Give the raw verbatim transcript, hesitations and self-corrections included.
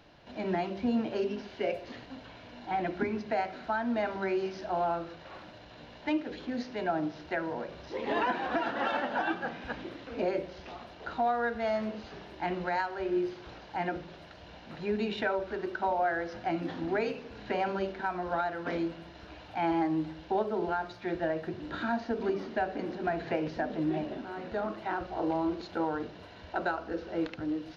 in nineteen eighty-six, and it brings back fond memories of, think of Houston on steroids. It's car events and rallies and a beauty show for the cars and great family camaraderie and all the lobster that I could possibly stuff into my face up in Maine. I don't have a long story about this apron. It's